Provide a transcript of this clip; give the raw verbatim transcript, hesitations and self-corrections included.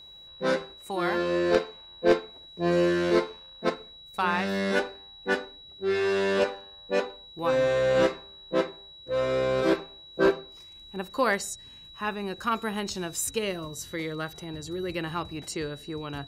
four, five, one. And of course, having a comprehension of scales for your left hand is really going to help you too if you want to